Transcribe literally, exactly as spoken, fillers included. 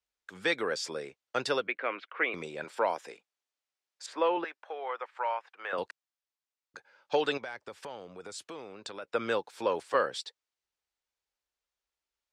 vigorously until it becomes creamy and frothy. Slowly pour the frothed milk, holding back the foam with a spoon to let the milk flow first.